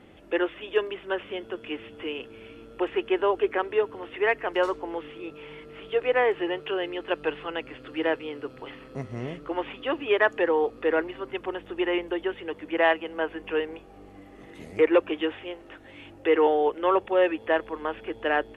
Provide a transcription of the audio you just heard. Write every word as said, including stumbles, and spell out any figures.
pero sí yo misma siento que este pues se quedó, que cambió, como si hubiera cambiado, como si si yo viera desde dentro de mí otra persona que estuviera viendo, pues, uh-huh. como si yo viera, pero pero al mismo tiempo no estuviera viendo yo, sino que hubiera alguien más dentro de mí. Okay. Es lo que yo siento, pero no lo puedo evitar por más que trate.